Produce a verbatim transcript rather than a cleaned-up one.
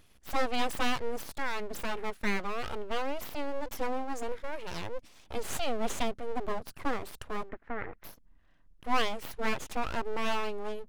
Sylvia sat in the stern beside her father, and very soon the tiller was in her hand, and she was shaping the boat's course toward the forks. Bryce watched her admiringly,